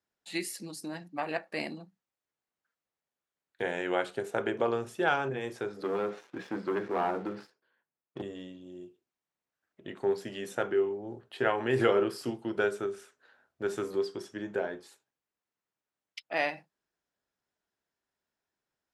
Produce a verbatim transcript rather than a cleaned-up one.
Díssimos, né? Vale a pena. É, eu acho que é saber balancear, né, essas duas, esses dois lados e, e conseguir saber o, tirar o melhor, o suco dessas, dessas duas possibilidades. É.